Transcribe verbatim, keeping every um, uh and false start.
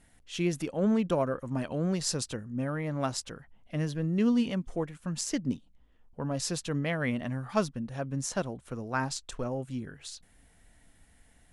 She is the only daughter of my only sister, Marion Lester, and has been newly imported from Sydney, where my sister Marion and her husband have been settled for the last twelve years.